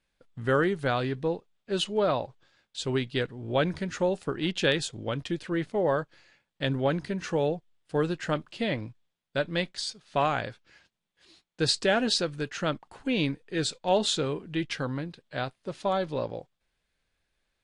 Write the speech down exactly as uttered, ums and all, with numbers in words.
very valuable as well. So we get one control for each ace, one, two, three, four, and one control for the trump king. That makes five. The status of the trump queen is also determined at the five level.